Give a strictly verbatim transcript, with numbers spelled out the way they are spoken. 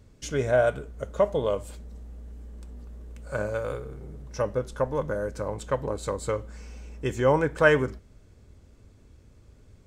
Actually had a couple of uh, trumpets, couple of baritones, couple of so so if you only play with